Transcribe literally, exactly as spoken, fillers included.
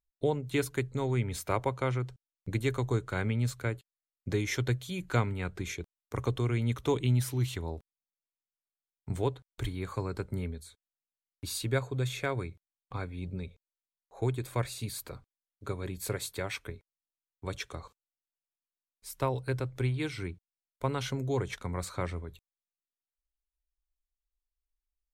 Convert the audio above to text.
Он, дескать, новые места покажет, где какой камень искать, да еще такие камни отыщет, про которые никто и не слыхивал. Вот приехал этот немец. Из себя худощавый, а видный. Ходит фарсиста, говорит с растяжкой, в очках. Стал этот приезжий по нашим горочкам расхаживать.